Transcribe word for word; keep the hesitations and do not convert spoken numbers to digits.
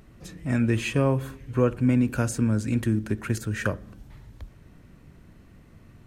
And the shelf brought many customers into the crystal shop.